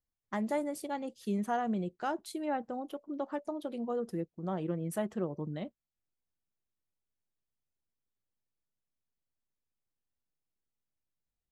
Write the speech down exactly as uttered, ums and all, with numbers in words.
앉아있는 시간이 긴 사람이니까 취미 활동은 조금 더 활동적인 거도 되겠구나. 이런 인사이트를 얻었네.